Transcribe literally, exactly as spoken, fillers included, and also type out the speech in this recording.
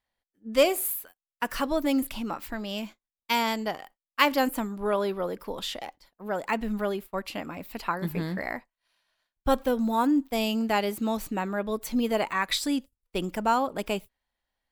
this, a couple of things came up for me, and I've done some really, really cool shit. Really, I've been really fortunate in my photography mm-hmm. career. But the one thing that is most memorable to me that I actually think about, like I